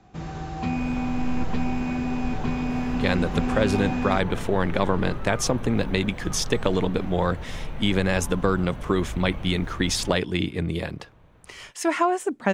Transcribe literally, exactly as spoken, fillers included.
Again, that the president bribed a foreign government, that's something that maybe could stick a little bit more, even as the burden of proof might be increased slightly in the end. So how is the